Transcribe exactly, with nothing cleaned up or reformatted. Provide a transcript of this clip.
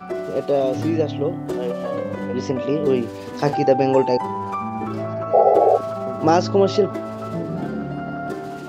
একটা সিরিজ আসলো রিসেন্টলি, ওই খাকি দা বেঙ্গল টাইগার, মাস কমার্শিয়াল